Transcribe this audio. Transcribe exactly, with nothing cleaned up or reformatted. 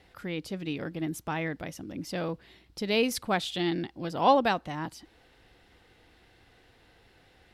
creativity or get inspired by something. So today's question was all about that.